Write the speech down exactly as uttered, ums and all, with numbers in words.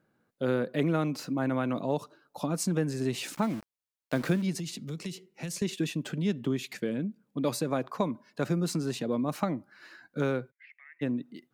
Äh, England, meiner Meinung nach auch. Kroatien, wenn sie sich fangen, dann können die sich wirklich hässlich durch ein Turnier durchquälen und auch sehr weit kommen. Dafür müssen sie sich aber mal fangen. Äh, Spanien,